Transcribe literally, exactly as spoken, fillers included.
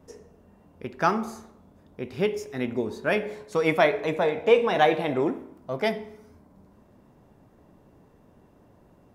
it comes, it hits and it goes, right? So if I if I take my right hand rule, okay,